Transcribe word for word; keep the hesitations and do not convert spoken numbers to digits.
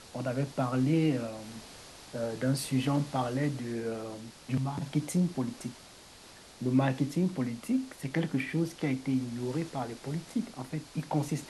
on avait parlé euh, euh, d'un sujet, on parlait de, euh, du marketing politique. Le marketing politique, c'est quelque chose qui a été ignoré par les politiques. En fait, il consiste